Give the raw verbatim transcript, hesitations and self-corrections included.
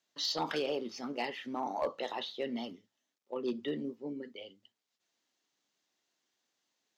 sans réels engagements opérationnels pour les deux nouveaux modèles.